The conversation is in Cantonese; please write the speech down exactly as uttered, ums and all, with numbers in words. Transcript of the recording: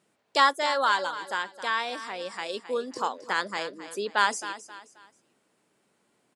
家姐話林澤街係喺觀塘，但係唔知巴士